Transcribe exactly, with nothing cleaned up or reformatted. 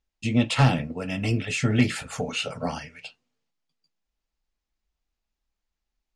a town when an English relief force arrived.